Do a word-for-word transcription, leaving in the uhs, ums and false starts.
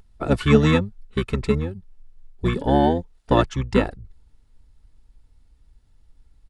of helium, he continued. We all thought you dead.